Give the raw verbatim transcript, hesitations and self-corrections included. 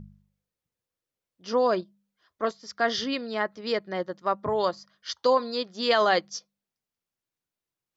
Джой, просто скажи мне ответ на этот вопрос. Что мне делать?